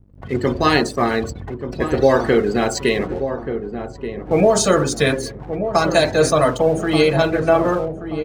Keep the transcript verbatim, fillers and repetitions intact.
in compliance fines in compliance if the barcode is not scannable. The barcode is not scannable. For more service tips, contact us on our toll-free eight hundred number.